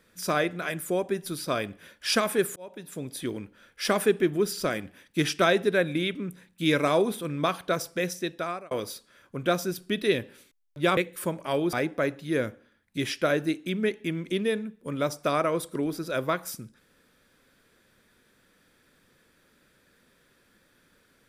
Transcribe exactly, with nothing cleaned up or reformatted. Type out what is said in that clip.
Zeiten ein Vorbild zu sein. Schaffe Vorbildfunktion, schaffe Bewusstsein, gestalte dein Leben, geh raus und mach das Beste daraus. Und das ist bitte, ja, weg vom Außen, bleib bei dir. Gestalte immer im Innen und lass daraus Großes erwachsen.